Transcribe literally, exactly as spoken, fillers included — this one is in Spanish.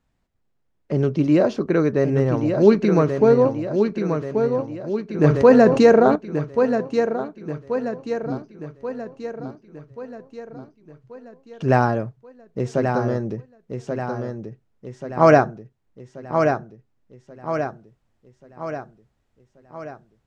En utilidad yo creo que tenemos último el fuego, último el fuego, después la tierra, después la tierra, después la tierra, después la tierra, después la tierra, después la tierra. Claro, exactamente, exactamente. Ahora, ahora, ahora, ahora, ahora.